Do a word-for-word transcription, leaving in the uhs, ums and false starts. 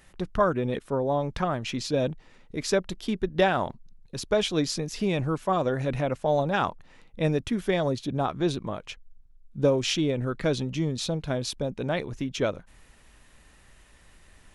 part in it for a long time, she said, except to keep it down, especially since he and her father had had a falling out, and the two families did not visit much, though she and her cousin June sometimes spent the night with each other.